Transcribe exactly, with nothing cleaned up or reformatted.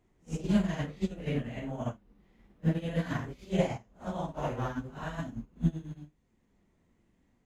สิ่งที่ทำงานที่เป็นเหมือนกันหมดมันมีปัญหาที่แหละต้องลองปล่อยวางดูบ้างอืม